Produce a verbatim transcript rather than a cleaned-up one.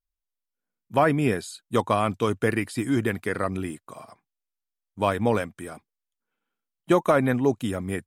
Vai mies, joka antoi periksi yhden kerran liikaa? Vai molempia? Jokainen lukija miettii